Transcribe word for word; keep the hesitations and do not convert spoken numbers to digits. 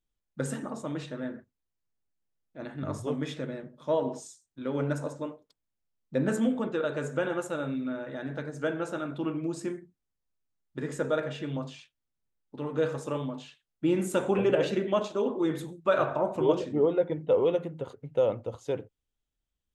بس احنا اصلا مش تمام. يعني احنا اصلا بالظبط. مش تمام خالص، اللي هو الناس اصلا، ده الناس ممكن تبقى كسبانه مثلا، يعني انت كسبان مثلا طول الموسم، بتكسب بالك عشرين ماتش، وتروح جاي خسران ماتش، بينسى كل ال والله عشرين ماتش دول ويمسكوك بقى يقطعوك في الماتش بيقول دي. بيقول لك انت بيقول لك انت انت انت خسرت.